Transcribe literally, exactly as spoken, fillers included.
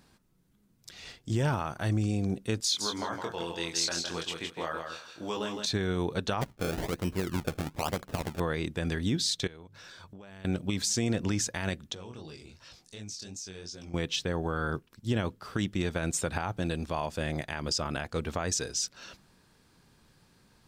Yeah, I mean, it's, it's remarkable, remarkable the extent to which people are willing to adopt a completely different product category than they're used to, when we've seen, at least anecdotally, instances in which there were, you know, creepy events that happened involving Amazon Echo devices.